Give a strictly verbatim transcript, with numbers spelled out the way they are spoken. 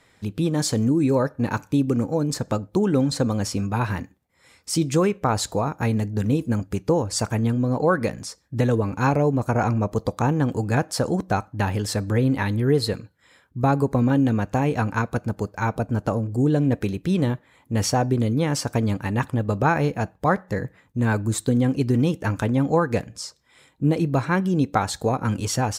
Pilipinas sa New York na aktibo noon sa pagtulong sa mga simbahan. Si Joy Pascua ay nag-donate ng pito sa kanyang mga organs, dalawang araw makaraang maputukan ng ugat sa utak dahil sa brain aneurysm. Bago pa man namatay ang apat na apat na taong gulang na Pilipina, nasabi na niya sa kanyang anak na babae at partner na gusto niyang i-donate ang kanyang organs. Naibahagi ni Pascua ang isa